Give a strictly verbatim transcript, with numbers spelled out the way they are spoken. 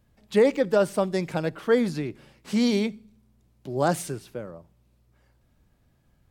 Jacob does something kind of crazy. He blesses Pharaoh.